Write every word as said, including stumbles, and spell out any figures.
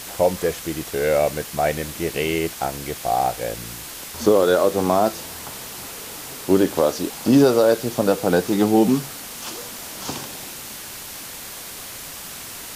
kommt der Spediteur mit meinem Gerät angefahren. So, der Automat wurde quasi dieser Seite von der Palette gehoben.